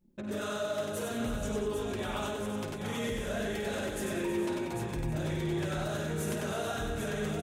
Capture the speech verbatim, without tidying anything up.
لا تنجو عني هيئتي هيئتها كي